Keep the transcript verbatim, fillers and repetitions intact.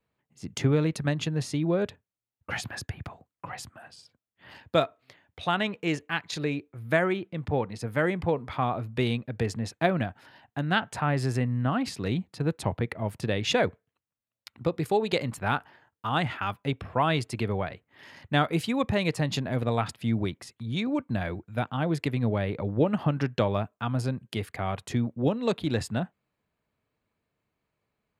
Is it too early to mention the C word? Christmas, people. Christmas. But planning is actually very important. It's a very important part of being a business owner. And that ties us in nicely to the topic of today's show. But before we get into that, I have a prize to give away. Now, if you were paying attention over the last few weeks, you would know that I was giving away a one hundred dollars Amazon gift card to one lucky listener.